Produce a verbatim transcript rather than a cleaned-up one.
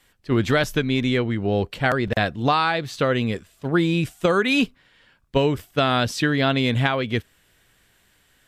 to address the media. We will carry that live starting at three thirty. Both uh, Sirianni and Howie get